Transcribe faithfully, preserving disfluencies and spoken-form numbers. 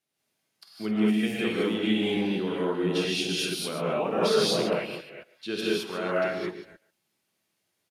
when you think of leading your relationships well, what are some like just as practical